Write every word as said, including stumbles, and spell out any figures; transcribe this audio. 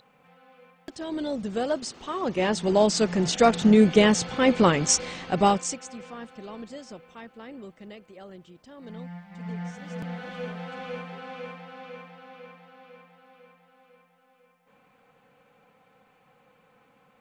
The terminal develops Powergas will also construct new gas pipelines. About sixty-five kilometers of pipeline will connect the L N G terminal to the existing...